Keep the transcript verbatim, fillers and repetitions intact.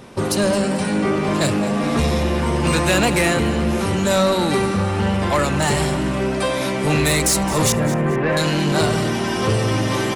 But then again, no, or a man who makes potions in a